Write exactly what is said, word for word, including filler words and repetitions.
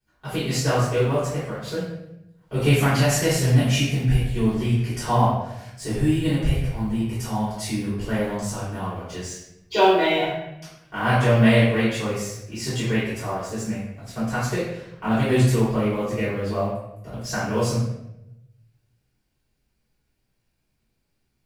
I think your styles go well together, actually. Okay, Francesca, so next you can pick your lead guitar. So who are you going to pick on lead guitar to play alongside Nile Rodgers? John Mayer. Ah, John Mayer, great choice. He's such a great guitarist, isn't he? That's fantastic. And I think those two will play well together as well. That would sound awesome.